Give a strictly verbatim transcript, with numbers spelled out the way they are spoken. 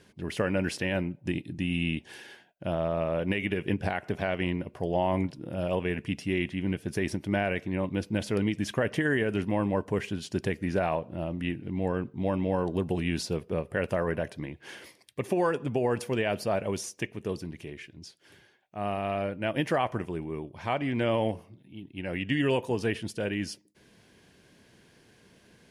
We're starting to understand the the uh, negative impact of having a prolonged uh, elevated P T H, even if it's asymptomatic and you don't necessarily meet these criteria. There's more and more pushes to take these out, um, more more and more liberal use of, of parathyroidectomy. But for the boards, for the outside, I would stick with those indications. Uh, now, intraoperatively, Wu, how do you know, you, you know, you do your localization studies.